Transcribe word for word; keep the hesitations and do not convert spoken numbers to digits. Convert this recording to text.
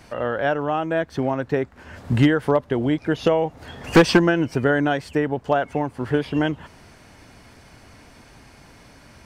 or Adirondacks who want to take gear for up to a week or so. Fishermen, it's a very nice stable platform for fishermen.